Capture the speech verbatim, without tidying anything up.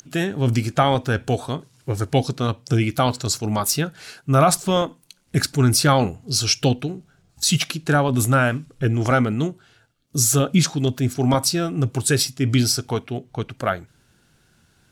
в дигиталната епоха, в епохата на дигиталната трансформация, нараства експоненциално, защото всички трябва да знаем едновременно за изходната информация на процесите и бизнеса, който, който правим.